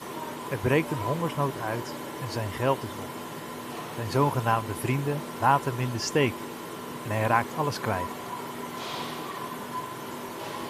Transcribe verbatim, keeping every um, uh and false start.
Er breekt een hongersnood uit en zijn geld is op. Zijn zogenaamde vrienden laten hem in de steek en hij raakt alles kwijt.